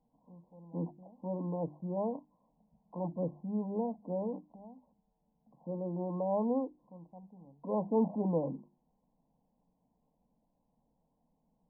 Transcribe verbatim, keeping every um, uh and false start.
informació compatible que se li demani consentiment.